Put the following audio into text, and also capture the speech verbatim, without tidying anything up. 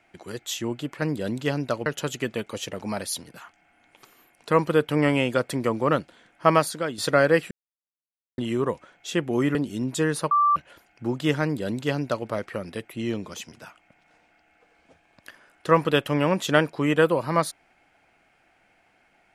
지오기 편 연기한다고 펼쳐지게 될 것이라고 말했습니다. 트럼프 대통령의 이 같은 경고는 하마스가 이스라엘의 휴전 이유로 십오 일은 인질 석방을 무기한 연기한다고 발표한 데 뒤이은 것입니다. 트럼프 대통령은 지난 구 일에도 하마스